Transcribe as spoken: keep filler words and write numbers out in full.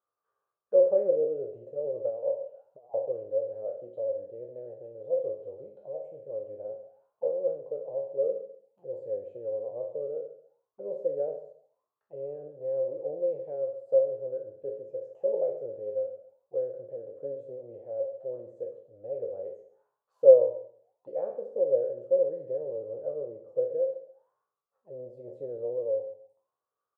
it'll tell you a little bit of details about what offloading does and how it keeps all of your data and everything. There's also a delete option if you want to do that. Or go ahead and click offload. It'll say, are you sure you want to offload it? We will say yes. And now we only have seven hundred fifty-six kilobytes of data, where compared to previously we had forty-six megabytes. So the app is still there and it's going to re-download whenever we click it. And as you can see, there's a little